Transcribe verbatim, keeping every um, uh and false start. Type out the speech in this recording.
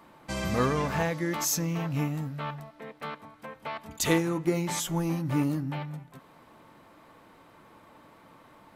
Merle Haggard singing, tailgate swinging,